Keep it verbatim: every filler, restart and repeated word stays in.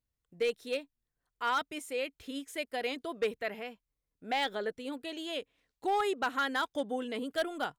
دیکھیے، آپ اسے ٹھیک سے کریں تو بہتر ہے۔ میں غلطیوں کے لیے کوئی بہانہ قبول نہیں کروں گا۔